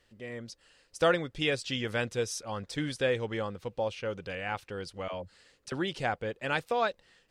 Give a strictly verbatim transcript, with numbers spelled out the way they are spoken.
games, starting with P S G Juventus on Tuesday. He'll be on the football show the day after as well to recap it. And I thought